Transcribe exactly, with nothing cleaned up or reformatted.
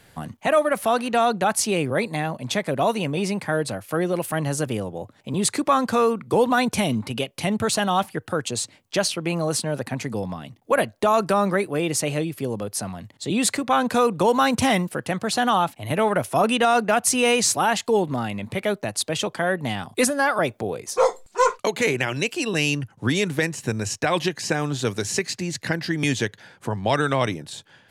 Head over to foggy dog dot c a right now and check out all the amazing cards our furry little friend has available. And use coupon code goldmine ten to get ten percent off your purchase just for being a listener of the Country Gold Mine. What a doggone great way to say how you feel about someone. So use coupon code goldmine ten for ten percent off and head over to foggy dog dot c a slash goldmine and pick out that special card now. Isn't that right, boys? Okay, now Nikki Lane reinvents the nostalgic sounds of the sixties country music for a modern audience.